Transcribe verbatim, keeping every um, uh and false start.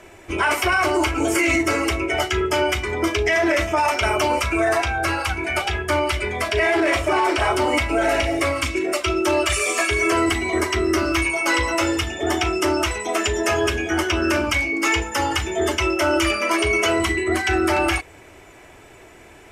Asabu kuzidu, elefanta mutwe, elefanta mutwe.